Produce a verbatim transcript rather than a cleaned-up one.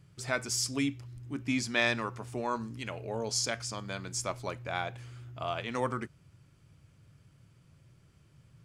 had to sleep with these men or perform, you know, oral sex on them and stuff like that uh, in order to